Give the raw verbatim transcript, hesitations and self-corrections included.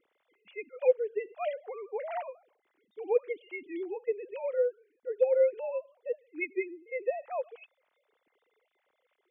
She could over this fire from going out. So what did she do? Open the daughter. Her daughter-in-law is sleeping in that house.